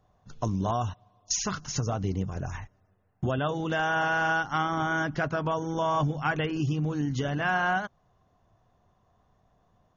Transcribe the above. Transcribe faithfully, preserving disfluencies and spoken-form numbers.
अल्लाह सख्त सजा देने वाला है। वलौला अन कतबल्लाहु अलैहिमुल जला,